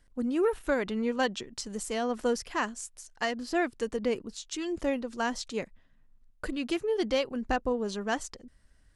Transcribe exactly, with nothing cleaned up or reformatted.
When you referred in your ledger to the sale of those casts, I observed that the date was June third of last year. Could you give me the date when Beppo was arrested?